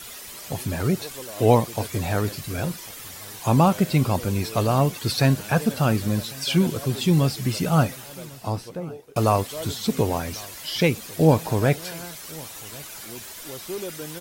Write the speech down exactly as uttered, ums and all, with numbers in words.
of merit or of inherited wealth, are marketing companies allowed to send advertisements through a consumer's B C I? Are states allowed to supervise, shape, or correct